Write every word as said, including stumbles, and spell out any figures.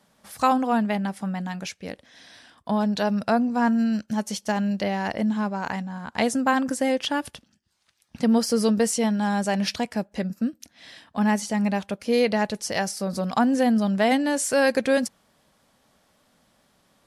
Frauenrollen werden da von Männern gespielt. Und ähm, irgendwann hat sich dann der Inhaber einer Eisenbahngesellschaft, der musste so ein bisschen äh, seine Strecke pimpen und hat sich dann gedacht, okay, der hatte zuerst so, so ein Onsen, so ein Wellness-Gedöns. Äh,